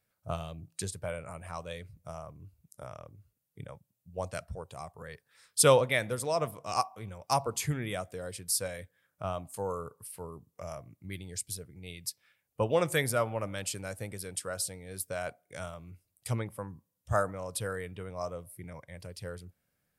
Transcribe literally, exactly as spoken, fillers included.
um, just dependent on how they, um, um, you know, want that port to operate. So again, there's a lot of, uh, you know, opportunity out there, I should say, um, for, for um, meeting your specific needs. But one of the things I want to mention that I think is interesting is that um, coming from prior military and doing a lot of, you know, anti-terrorism,